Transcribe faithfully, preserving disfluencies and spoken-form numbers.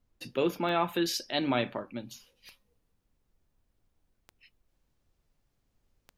to both my office and my apartment.